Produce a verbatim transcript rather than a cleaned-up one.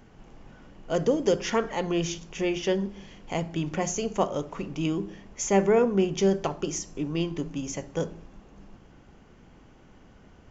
although the Trump administration has been pressing for a quick deal, several major topics remain to be settled